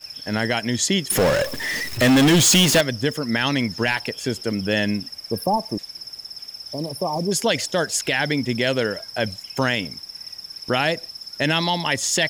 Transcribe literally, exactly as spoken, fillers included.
and I got new seats for it. And the new seats have a different mounting bracket system than the factory. And so I just like start scabbing together a frame, right? And I'm on my second